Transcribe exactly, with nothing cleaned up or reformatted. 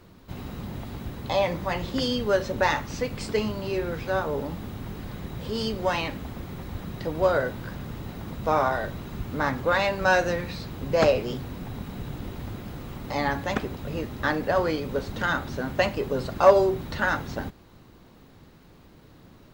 And when he was about sixteen years old, he went to work for my grandmother's daddy. And I think it, he, I know he was Thompson. I think it was Old Thompson.